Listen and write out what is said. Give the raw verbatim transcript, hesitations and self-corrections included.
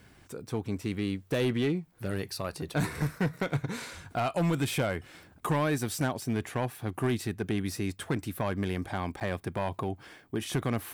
t- Talking T V debut. Very excited. uh, on with the show. Cries of snouts in the trough have greeted the B B C's twenty-five million pounds payoff debacle, which took on a